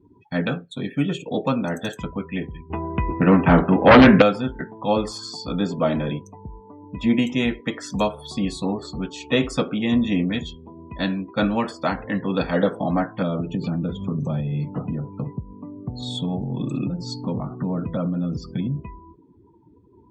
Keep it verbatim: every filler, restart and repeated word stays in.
header. So if you just open that just quickly, you don't have to. All it does is it calls this binary G D K pixbuff C source, which takes a P N G image and converts that into the header format, uh, which is understood by Yocto. So let's go back to our terminal screen.